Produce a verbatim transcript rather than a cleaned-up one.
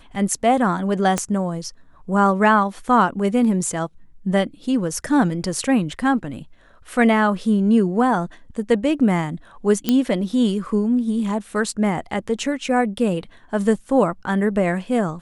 and sped on with less noise, while Ralph thought within himself that he was come into strange company, for now he knew well that the big man was even he whom he had first met at the churchyard gate of the thorp under Bear Hill.